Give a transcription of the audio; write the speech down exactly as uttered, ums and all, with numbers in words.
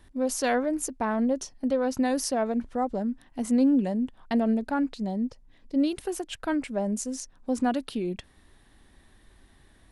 where servants abounded and there was no servant problem, as in England and on the Continent, the need for such contrivances was not acute.